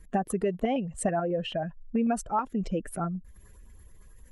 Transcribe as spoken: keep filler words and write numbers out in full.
"That's a good thing," said Alyosha. "We must often take some."